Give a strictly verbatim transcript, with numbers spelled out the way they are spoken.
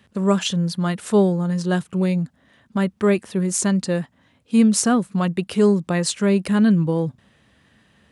The Russians might fall on his left wing, might break through his centre. He himself might be killed by a stray cannonball.